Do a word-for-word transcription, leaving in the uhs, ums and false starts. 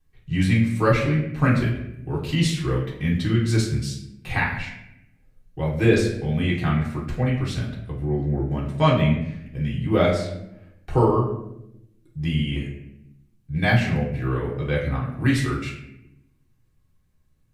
using freshly printed or keystroked into existence cash. While this only accounted for twenty percent of World War One funding in the U S per the National Bureau of Economic Research,